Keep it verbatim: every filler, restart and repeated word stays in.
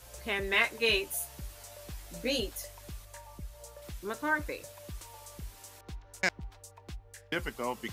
can Matt Gaetz beat McCarthy? Difficult because